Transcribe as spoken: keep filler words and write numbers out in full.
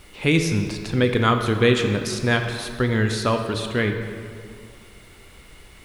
hastened to make an observation that snapped Springer's self-restraint.